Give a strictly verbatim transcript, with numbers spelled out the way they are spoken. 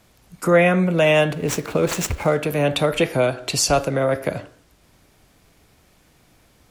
Graham Land is the closest part of Antarctica to South America.